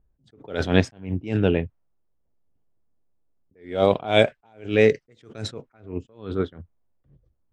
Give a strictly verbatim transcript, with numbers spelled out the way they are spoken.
Su corazón está mintiéndole. Debió ha haberle hecho caso a sus ojos, socio.